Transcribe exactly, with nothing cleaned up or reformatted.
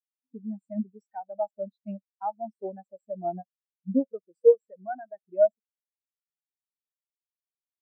que vinha sendo buscado há bastante tempo, avançou nessa semana do professor, Semana da Criança.